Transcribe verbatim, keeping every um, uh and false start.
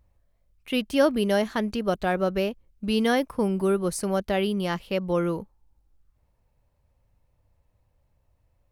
তৃতীয় বিনয়শান্তি বঁটাৰ বাবে বিনয় খুংগুৰ বসুমতাৰী ন্যাসে বড়ো